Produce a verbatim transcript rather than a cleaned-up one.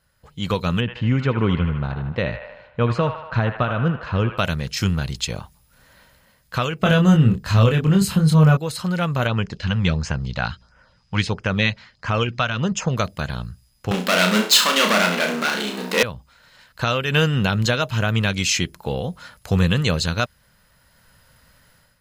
익어감을 비유적으로 이루는 말인데 여기서 가을바람은 가을바람의 준말이죠. 가을바람은 가을에 부는 선선하고 서늘한 바람을 뜻하는 명사입니다. 우리 속담에 가을바람은 총각바람, 봄바람은 처녀바람이라는 말이 있는데요. 가을에는 남자가 바람이 나기 쉽고 봄에는 여자가